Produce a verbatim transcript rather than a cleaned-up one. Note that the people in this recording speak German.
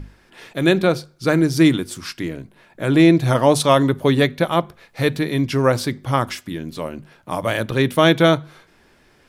Er nennt das, seine Seele zu stehlen. Er lehnt herausragende Projekte ab, hätte in Jurassic Park spielen sollen. Aber er dreht weiter.